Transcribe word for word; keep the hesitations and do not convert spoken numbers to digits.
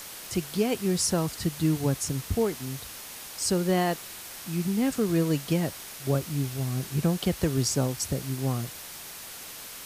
to get yourself to do what's important so that you never really get what you want. You don't get the results that you want.